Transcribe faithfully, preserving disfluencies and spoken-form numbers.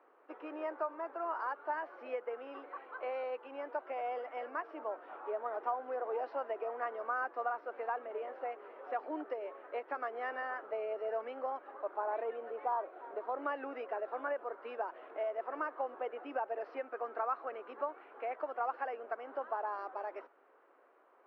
quinientos metros hasta siete mil quinientos, que es el, el máximo. Y bueno, estamos muy orgullosos de que un año más toda la sociedad almeriense se junte esta mañana de, de domingo pues para reivindicar de forma lúdica, de forma deportiva, eh, de forma competitiva, pero siempre con trabajo en equipo, que es como trabaja el ayuntamiento para, para que